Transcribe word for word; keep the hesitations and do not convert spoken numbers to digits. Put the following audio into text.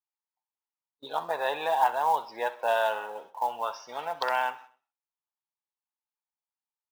ایران به دلیل عدم عضویت در کنوانسیون برن